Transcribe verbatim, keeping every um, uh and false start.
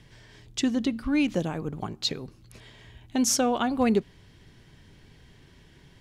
to the degree that I would want to. And so I'm going to